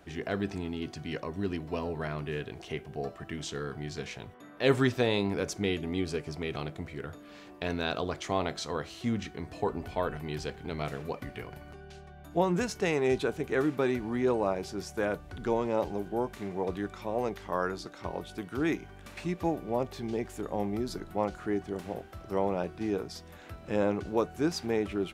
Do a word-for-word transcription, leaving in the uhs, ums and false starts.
gives you everything you need to be a really well-rounded and capable producer, musician. Everything that's made in music is made on a computer, and that electronics are a huge, important part of music no matter what you're doing. Well, in this day and age, I think everybody realizes that going out in the working world, your calling card is a college degree. People want to make their own music, want to create their own, their own ideas. And what this major is